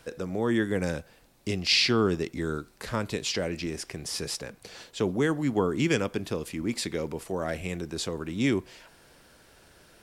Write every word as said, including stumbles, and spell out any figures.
the more you're going to ensure that your content strategy is consistent. So where we were, even up until a few weeks ago, before I handed this over to you,